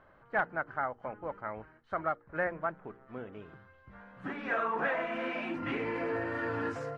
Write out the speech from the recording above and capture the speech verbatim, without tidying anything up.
จากนักข่าวของพวกเขาสำหรับแรงวันพุธมื้อนี้ วี โอ เอ News